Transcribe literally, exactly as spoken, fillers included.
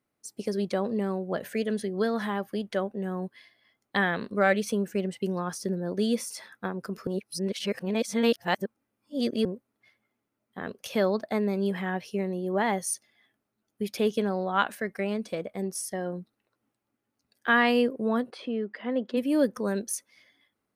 because we don't know what freedoms we will have. We don't know. Um, we're already seeing freedoms being lost in the Middle East. Um, completely um, killed, and then you have here in the U S we've taken a lot for granted, and so I want to kind of give you a glimpse